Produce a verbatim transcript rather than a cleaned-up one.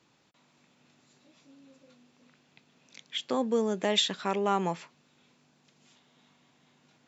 что было дальше харламов